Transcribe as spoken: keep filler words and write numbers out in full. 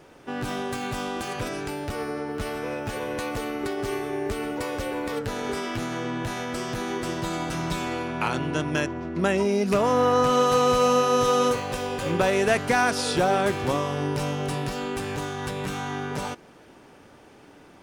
And I met my love by the cash yard wall.